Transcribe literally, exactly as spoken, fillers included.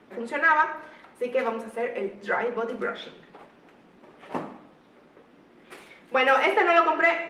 funcionaba, así que vamos a hacer el Dry Body Brushing. Bueno, este no lo compré